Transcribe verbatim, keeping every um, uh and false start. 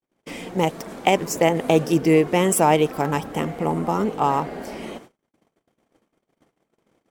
Mert ebben egy időben zajlik a nagy templomban a